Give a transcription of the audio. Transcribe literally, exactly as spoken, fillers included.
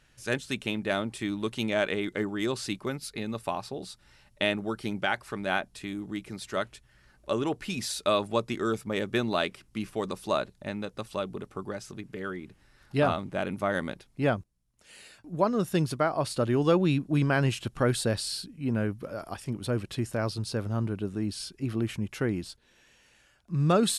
essentially came down to looking at a, a real sequence in the fossils and working back from that to reconstruct a little piece of what the Earth may have been like before the flood, and that the flood would have progressively buried yeah. um, that environment. Yeah. One of the things about our study, although we, we managed to process, you know, I think it was over two thousand seven hundred of these evolutionary trees, most